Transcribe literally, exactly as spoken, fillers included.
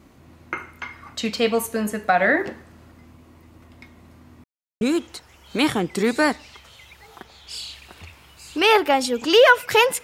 Two tablespoons of butter. Ruud, wir gaan drüber. Wir gehen schon gleich auf die Kinder